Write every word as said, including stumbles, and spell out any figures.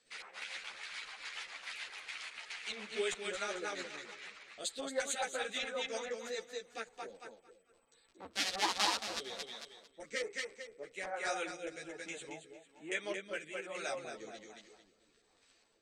Incuestionablemente, Asturias ha perdido con este pacto. ¿Por qué? Porque ha quedado el independentismo y hemos perdido la mayoría.